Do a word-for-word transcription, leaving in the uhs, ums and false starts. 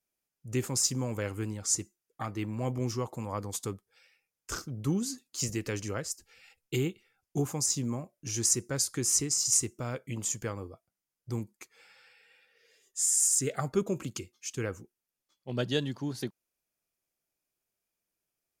Défensivement, on va y revenir, c'est un des moins bons joueurs qu'on aura dans ce top douze, qui se détache du reste. Et offensivement, je ne sais pas ce que c'est si ce n'est pas une supernova. Donc, c'est un peu compliqué, je te l'avoue. Bon, bah Diane, du coup, c'est